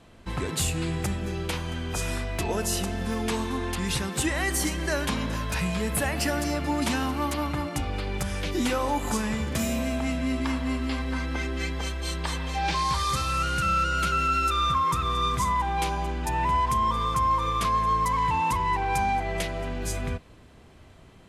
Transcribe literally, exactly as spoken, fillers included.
远去，多情的我遇上绝情的你，黑夜再长也不要有回忆。